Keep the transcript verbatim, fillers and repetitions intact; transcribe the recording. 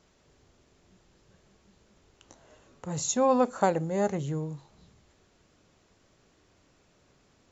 поселок хальмер ю